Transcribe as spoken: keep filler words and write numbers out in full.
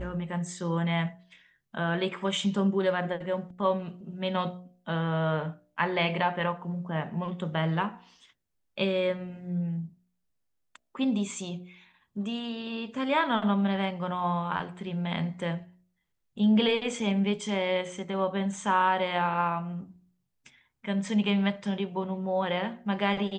come canzone, eh, Lake Washington Boulevard che è un po' m- meno eh, allegra, però comunque molto bella. Ehm, quindi sì, di italiano non me ne vengono altri in mente. Inglese invece, se devo pensare a mm, canzoni che mi mettono di buon umore, magari